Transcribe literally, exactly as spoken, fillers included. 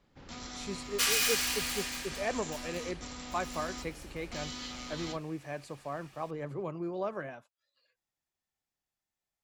She's it, it, it's it's just it's admirable, and it, it by far takes the cake on everyone we've had so far, and probably everyone we will ever have.